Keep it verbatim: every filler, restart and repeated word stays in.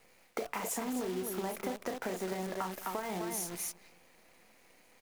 The Assembly selected the President of France.